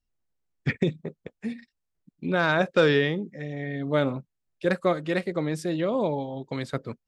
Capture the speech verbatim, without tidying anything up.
Nada, está bien. Eh, bueno, ¿quieres, co- ¿quieres que comience yo o comienzas tú?